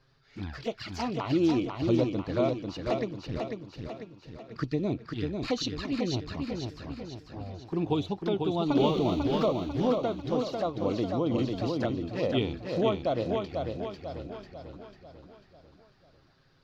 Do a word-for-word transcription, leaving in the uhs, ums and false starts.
그게 가장 많이 걸렸던 때가 십팔 대 국회예요. 그때는 그때는 팔십팔 일이나 들어갔어요. 그럼 거의 석 달 동안 뭐 동안 그러니까 유월 달부터 시작으로 원래 유월 일일부터 시작인데 구월 달에 구월 달에